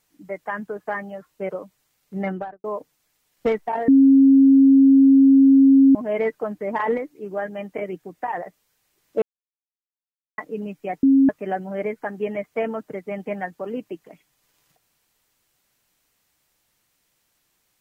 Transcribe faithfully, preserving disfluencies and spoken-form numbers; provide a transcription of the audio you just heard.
de tantos años, pero sin embargo se sabe mujeres concejales, igualmente diputadas. Es una iniciativa que las mujeres también estemos presentes en las políticas.